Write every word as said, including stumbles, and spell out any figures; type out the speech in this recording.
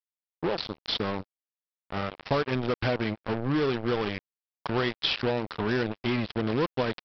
Wilson. So uh, Hart ended up having a really, really great, strong career in the eighties when it looked like